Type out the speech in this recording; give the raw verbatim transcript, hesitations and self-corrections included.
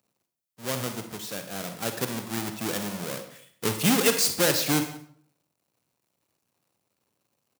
one hundred percent, Adam. I couldn't agree with you anymore. If you express your